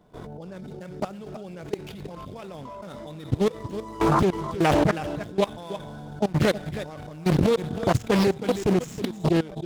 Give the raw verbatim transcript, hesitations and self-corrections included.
On a mis un panneau où on avait écrit en trois langues. Un, en hébreu, deux, la, la, la, en grec, en hébreu, parce que l'hébreu, c'est le signe de